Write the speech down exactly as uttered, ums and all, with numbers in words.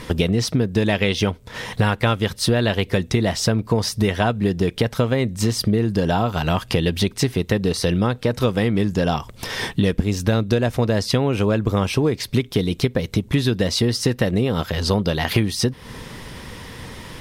organisme de la région. L'encan virtuel a récolté la somme considérable de quatre-vingt-dix mille dollars alors que l'objectif était de seulement quatre-vingt mille dollars. Le président de la Fondation, Joël Branchot, explique que l'équipe a été plus audacieuse cette année en raison de la réussite.